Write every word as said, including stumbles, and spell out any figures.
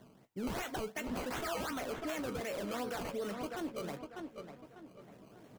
neɗɗal tagde so tawama e temedere e nogas wona capanɗe nayyi